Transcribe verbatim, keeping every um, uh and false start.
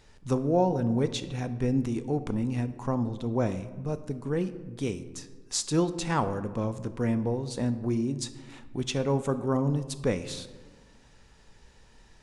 The wall in which it had been the opening had crumbled away, but the great gate still towered above the brambles and weeds which had overgrown its base.